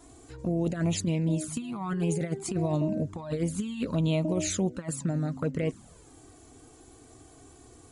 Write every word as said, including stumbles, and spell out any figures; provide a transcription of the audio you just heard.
U današnjoj emisiji o neizrecivom u poeziji, o Njegošu, pesmama koje pre